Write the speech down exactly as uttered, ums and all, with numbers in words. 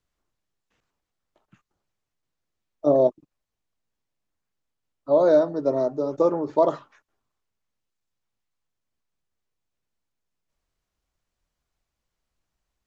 اه اه يا عم، ده انا ده انا طاير من الفرح.